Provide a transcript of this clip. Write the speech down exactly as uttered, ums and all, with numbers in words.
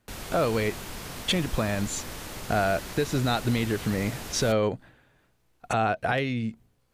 Oh, wait. Change of plans. Uh, this is not the major for me. So uh, I